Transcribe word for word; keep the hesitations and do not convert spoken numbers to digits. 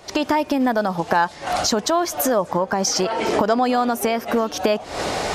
式体験などのほか、書調室を公開し、子ども用の制服を着て